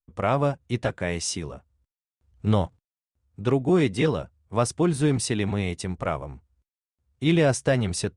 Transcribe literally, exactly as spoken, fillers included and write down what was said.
право и такая сила. Но другое дело, воспользуемся ли мы этим правом. Или останемся